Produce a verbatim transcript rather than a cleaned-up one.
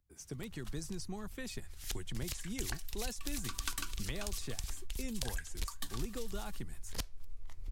to make your business more efficient, which makes you less busy. Mail checks, invoices, legal documents.